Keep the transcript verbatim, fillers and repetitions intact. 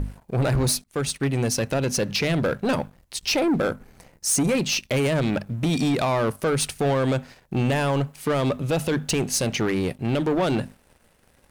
when I was first reading this, I thought it said chamber. No, it's chamber. C H A M B E R, first form, noun from the thirteenth century. Number one,